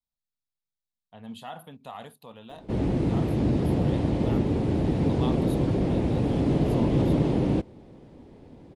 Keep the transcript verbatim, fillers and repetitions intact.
انا مش عارف انت عرفت ولا لا، انت عارف ان انا في كلية المعمل طلعت صورة، طلعت صور نفسي.